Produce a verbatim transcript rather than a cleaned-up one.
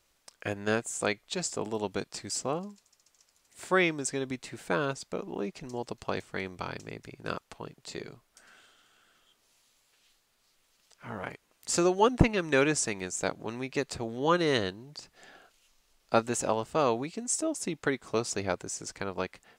And that's like just a little bit too slow. Frame is going to be too fast, but we can multiply frame by maybe not zero point two. All right. So the one thing I'm noticing is that when we get to one end of this L F O, we can still see pretty closely how this is kind of like